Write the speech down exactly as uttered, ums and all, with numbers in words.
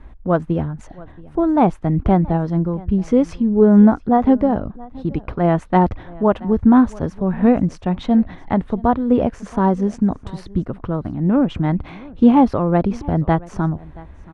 was the answer. For less than ten thousand gold pieces he will not let her go. He declares that, what with masters for her instruction and for bodily exercises, not to speak of clothing and nourishment, he has already spent that sum of